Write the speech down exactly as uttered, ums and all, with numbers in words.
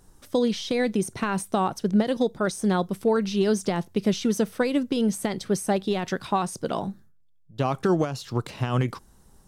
fully shared these past thoughts with medical personnel before Gio's death because she was afraid of being sent to a psychiatric hospital. Doctor West recounted